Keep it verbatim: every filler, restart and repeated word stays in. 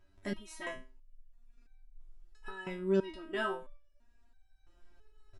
Then he said, "I really don't know.